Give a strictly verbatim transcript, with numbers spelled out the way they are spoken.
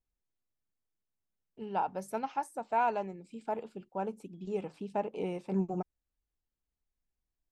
لا، بس انا حاسه فعلا ان في فرق في الكواليتي كبير، في فرق في الممثل.